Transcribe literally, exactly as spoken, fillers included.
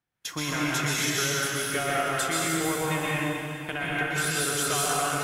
Between our two strips, we've got two four pin connectors that are solid.